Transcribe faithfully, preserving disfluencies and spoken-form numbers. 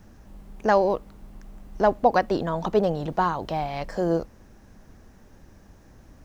แล้วแล้วปกติน้องเขาเป็นอย่างนี้หรือเปล่าแกคือ